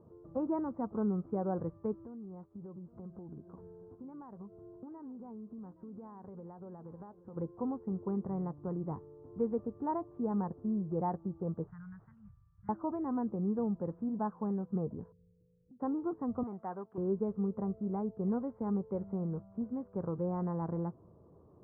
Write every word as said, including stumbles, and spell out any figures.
Ella no se ha pronunciado al respecto ni ha sido vista en público. Sin embargo, una amiga íntima suya ha revelado la verdad sobre cómo se encuentra en la actualidad. Desde que Clara Chía Martí y Gerard Piqué empezaron a salir, la joven ha mantenido un perfil bajo en los medios. Sus amigos han comentado que ella es muy tranquila y que no desea meterse en los chismes que rodean a la relación.